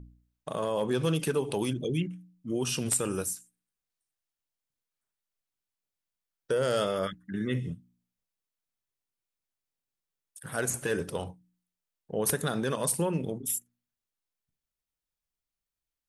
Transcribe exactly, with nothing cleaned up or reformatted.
آه، ابيضاني كده وطويل قوي ووشه مثلث. ده نجم. حارس تالت اه. هو ساكن عندنا اصلا وبص.